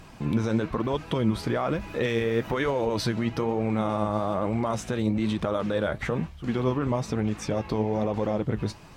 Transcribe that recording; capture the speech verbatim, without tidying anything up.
design del prodotto industriale, e poi ho seguito una, un master in digital art direction. Subito dopo il master ho iniziato a lavorare per questa